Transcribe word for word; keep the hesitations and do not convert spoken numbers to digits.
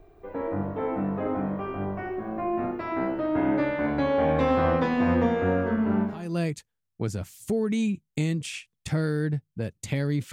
Highlight was a forty inch turd that Terry